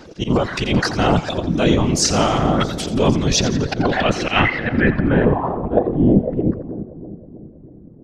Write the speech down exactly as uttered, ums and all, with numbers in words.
i piękna, oddająca cudowność jakby tego pasa, rytmy i